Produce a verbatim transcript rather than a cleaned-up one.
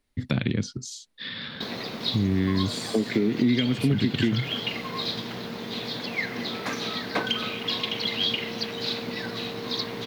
hectáreas. Es, es ok, y digamos como que, que